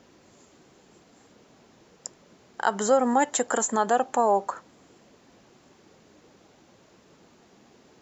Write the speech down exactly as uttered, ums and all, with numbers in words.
обзор матча краснодар паок